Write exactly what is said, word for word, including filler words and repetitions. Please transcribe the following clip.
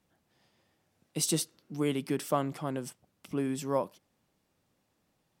It's just really good fun kind of blues rock.